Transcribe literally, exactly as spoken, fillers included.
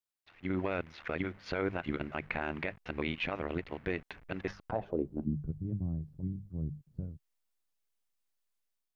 few words for you so that you and I can get to know each other a little bit, and especially that you could hear my sweet voice, so